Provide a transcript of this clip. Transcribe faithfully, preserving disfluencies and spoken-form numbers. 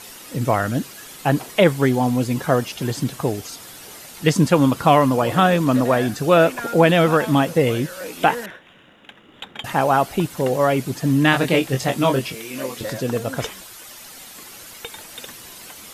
environment, and everyone was encouraged to listen to calls. Listen to them in the car on the way home, on the way into work, whenever it might be. But how our people are able to navigate the technology in order to deliver customers.